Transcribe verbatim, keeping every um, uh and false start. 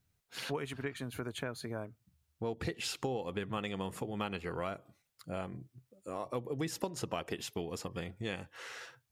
What is your predictions for the Chelsea game? Well, Pitch Sport have been running them on Football Manager, right? Um, are we sponsored by Pitch Sport or something? Yeah.